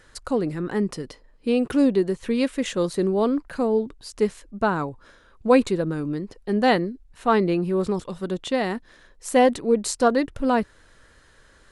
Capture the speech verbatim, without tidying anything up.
As Collingham entered, he included the three officials in one cold, stiff bow, waited a moment, and then, finding he was not offered a chair, said with studied politeness,